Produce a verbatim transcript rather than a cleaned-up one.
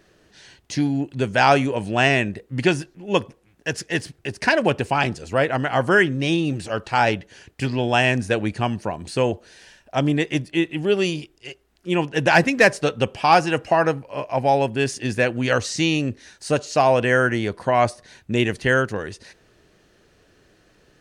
to the value of land, because look, it's it's it's kind of what defines us, right? I mean, our very names are tied to the lands that we come from. So, I mean, it it, it really, it, you know, I think that's the, the positive part of of all of this, is that we are seeing such solidarity across Native territories.